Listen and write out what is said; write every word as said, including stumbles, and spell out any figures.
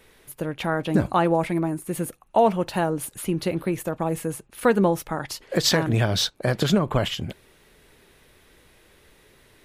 that are charging no. eye-watering amounts. This is all hotels seem to increase their prices for the most part. It certainly um, has. Uh, there's no question.